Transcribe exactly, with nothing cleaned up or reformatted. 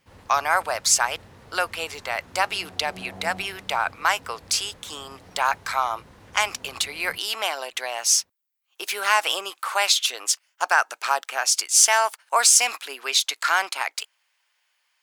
on our website, located at w w w dot michael t keene dot com, and enter your email address. If you have any questions about the podcast itself or simply wish to contact